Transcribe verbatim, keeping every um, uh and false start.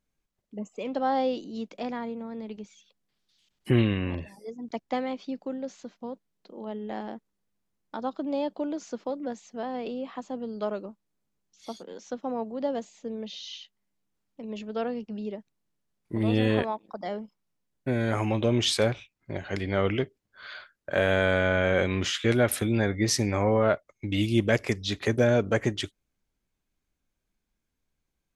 بس امتى بقى يتقال عليه ان هو نرجسي؟ امم يعني لازم تجتمع فيه كل الصفات، ولا؟ اعتقد ان هي كل الصفات، بس بقى ايه حسب الدرجة. الصف- الصفة موجودة بس مش مش بدرجة كبيرة. الموضوع صراحة معقد قوي. هو الموضوع مش سهل، يعني خليني اقول لك. آه، المشكله في النرجسي ان هو بيجي باكج كده، باكج